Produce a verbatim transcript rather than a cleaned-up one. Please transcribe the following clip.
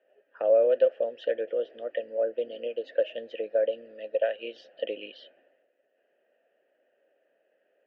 However, the firm said it was not involved in any discussions regarding Megrahi's release.